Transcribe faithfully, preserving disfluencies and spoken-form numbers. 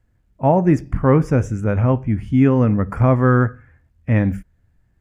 all these processes that help you heal and recover and